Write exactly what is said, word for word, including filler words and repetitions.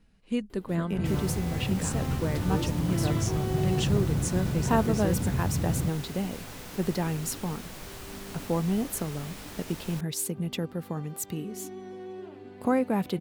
hit the ground. Introducing Russian except where much of the history and showed its surface. Pavlova is perhaps best known today for The Dying Swan, a four-minute solo that became her signature performance piece. Choreographed